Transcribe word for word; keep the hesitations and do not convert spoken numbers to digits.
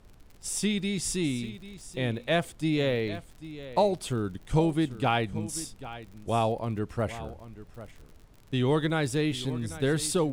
C D C and F D A altered COVID guidance while under pressure. The organizations, they're so